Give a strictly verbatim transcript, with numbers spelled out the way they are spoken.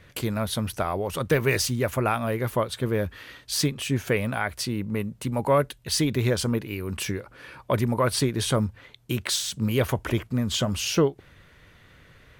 kender som Star Wars. Og der vil jeg sige, at jeg forlanger ikke, at folk skal være sindssygt fanagtige, men de må godt se det her som et eventyr, og de må godt se det som ikke mere forpligtende end som så.